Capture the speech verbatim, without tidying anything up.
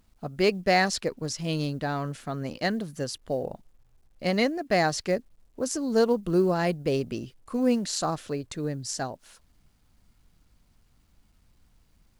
A big basket was hanging down from the end of this pole, and in the basket was a little blue-eyed baby cooing softly to himself.